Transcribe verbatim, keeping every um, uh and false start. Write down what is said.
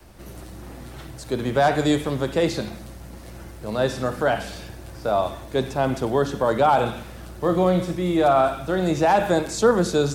It's good to be back with you from vacation. Feel nice and refreshed. So, good time to worship our God. And we're going to be, uh, during these Advent services,